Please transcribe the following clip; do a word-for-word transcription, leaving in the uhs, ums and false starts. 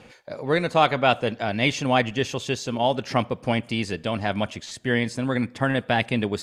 We're going to talk about the uh, nationwide judicial system, all the Trump appointees that don't have much experience. Then we're going to turn it back into Wisconsin.